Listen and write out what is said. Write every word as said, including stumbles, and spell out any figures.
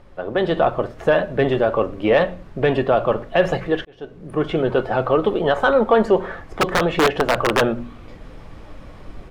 Tak, będzie to akord C, będzie to akord G, będzie to akord F. Za chwileczkę jeszcze wrócimy do tych akordów i na samym końcu spotkamy się jeszcze z akordem